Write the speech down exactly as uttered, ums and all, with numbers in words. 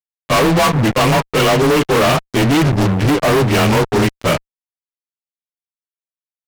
কাৰোবাক বিপাঙত পেলাবলৈ কৰা দেৱীৰ বুদ্ধি আৰু জ্ঞানৰ পৰীক্ষা।